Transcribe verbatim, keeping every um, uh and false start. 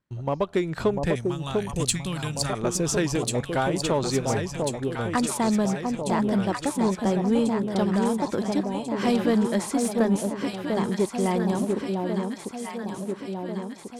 mà Bắc Kinh không mà thể Bắc mang lại thì chúng tôi đơn giản là sẽ xây dựng một cái cho riêng mình. Anh Simon đã thành lập các nguồn tài nguyên, trong đó có tổ chức Haven Assistance, tạm dịch là nhóm